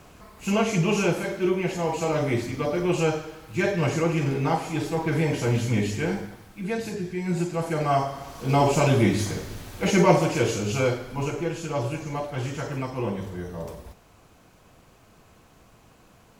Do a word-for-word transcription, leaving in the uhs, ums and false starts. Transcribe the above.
Przynosi duże efekty również na obszarach wiejskich, dlatego że dzietność rodzin na wsi jest trochę większa niż w mieście i więcej tych pieniędzy trafia na, na obszary wiejskie. Ja się bardzo cieszę, że może pierwszy raz w życiu matka z dzieciakiem na kolonie pojechała.